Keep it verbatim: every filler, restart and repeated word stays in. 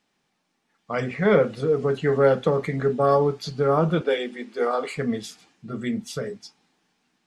I heard what you were talking about the other day with the alchemist, the wind said.